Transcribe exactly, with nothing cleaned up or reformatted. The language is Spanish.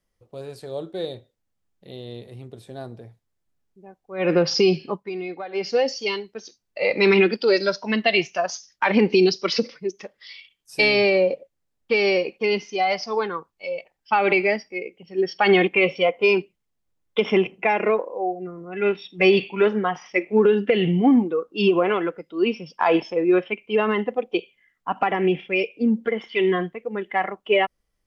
después de ese golpe eh, es impresionante. De acuerdo, sí, opino igual. Y eso decían, pues eh, me imagino que tú ves los comentaristas argentinos, por supuesto, Sí, eh, que, que decía eso, bueno, eh, Fábregas, que, que es el español, que decía que, que es el carro o uno, uno de los vehículos más seguros del mundo. Y bueno, lo que tú dices, ahí se vio efectivamente porque ah, para mí fue impresionante cómo el carro queda.